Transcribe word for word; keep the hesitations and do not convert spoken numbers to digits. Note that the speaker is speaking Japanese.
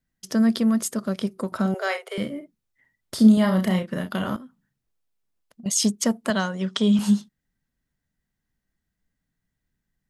人の気持ちとか結構考えて、気に病むタイプだから。ま、知っちゃったら余計に